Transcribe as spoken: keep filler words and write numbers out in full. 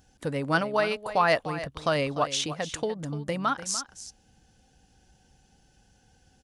So they went away quietly to play what she had told them they must.